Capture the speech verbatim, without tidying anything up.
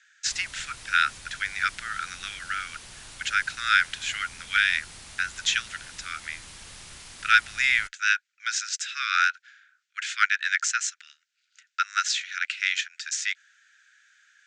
steep footpath between the upper and the lower road, which I climbed to shorten the way, as the children had taught me. But I believed that Missus Todd would find it inaccessible unless she had occasion to seek